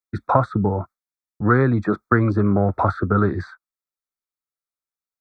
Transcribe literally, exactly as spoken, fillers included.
is possible really just brings in more possibilities.